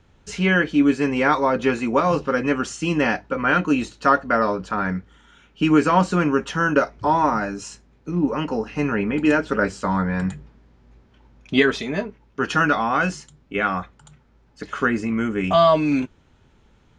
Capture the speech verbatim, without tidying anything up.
Here he was in the Outlaw Josie Wells, but I'd never seen that. But my uncle used to talk about it all the time. He was also in Return to Oz. Ooh, Uncle Henry. Maybe that's what I saw him in. You ever seen that? Return to Oz? Yeah. It's a crazy movie. Um,